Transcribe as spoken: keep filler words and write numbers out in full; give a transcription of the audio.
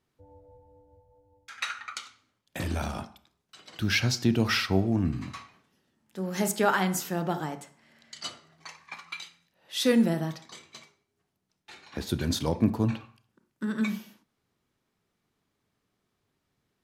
Ella, du schaffst dir doch schon. Du hast ja eins vorbereit. Schön wär dat. Hast du denn Sloppen kund? Mm-mm.